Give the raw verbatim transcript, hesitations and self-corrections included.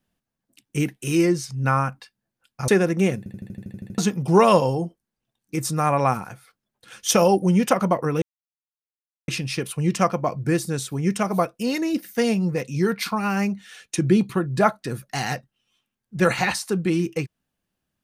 It is not, I'll say that again, it doesn't grow, it's not alive. So when you talk about relationships, when you talk about business, when you talk about anything that you're trying to be productive at, there has to be a